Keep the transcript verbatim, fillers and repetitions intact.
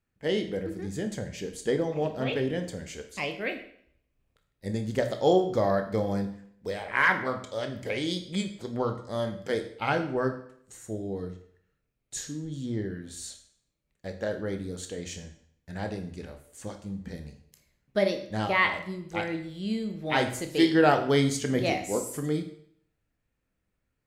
paid better mm-hmm. for these internships. They don't want unpaid internships. I agree. And then you got the old guard going, well, I worked unpaid. You could work unpaid. I worked for two years at that radio station, and I didn't get a fucking penny. But it now, got you where I, you want I to be. I figured out ways to make yes. it work for me.